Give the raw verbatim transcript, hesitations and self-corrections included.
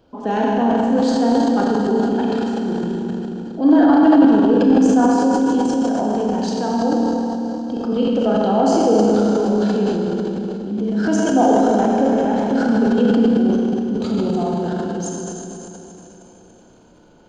Werkbare voorstellen wat de boek uitgevoerd. Onder andere met die rekeningsstelsels die altijd herstel word, die correcte waardasie word gedooggegeven. Die register waar opgelegde berechtiging bereken word, moet geloofwaardig wees.